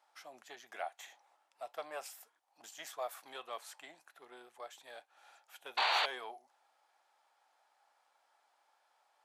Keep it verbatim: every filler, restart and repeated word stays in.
muszą gdzieś grać. Natomiast Zdzisław Miodowski, który właśnie wtedy przejął